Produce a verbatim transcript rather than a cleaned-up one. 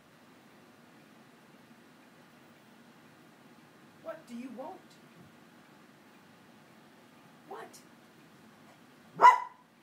What do you want? What?